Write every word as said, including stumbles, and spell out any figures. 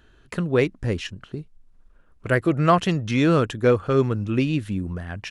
I can wait patiently, but I could not endure to go home and leave you, Madge.